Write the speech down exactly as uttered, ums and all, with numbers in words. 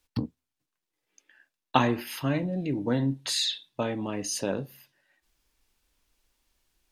I finally went by myself.